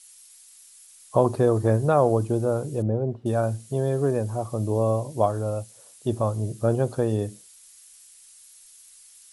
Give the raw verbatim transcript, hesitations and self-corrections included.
OK OK，那我觉得也没问题啊，因为瑞典它很多玩儿的地方，你完全可以